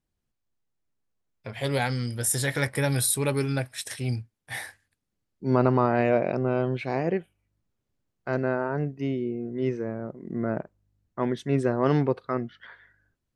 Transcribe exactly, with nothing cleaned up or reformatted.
طب حلو يا عم، بس شكلك كده من الصورة بيقول انك مش تخين. ما انا مع انا مش عارف. انا عندي ميزة، ما او مش ميزة، وانا ما بتخنش.